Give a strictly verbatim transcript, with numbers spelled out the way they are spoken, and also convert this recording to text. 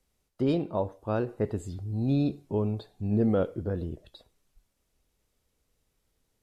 Den Aufprall hätte sie nie und nimmer überlebt.